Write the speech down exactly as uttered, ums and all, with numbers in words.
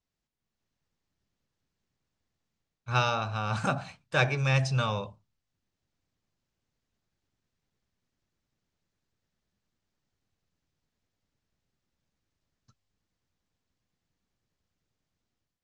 हाँ हाँ ताकि मैच ना हो।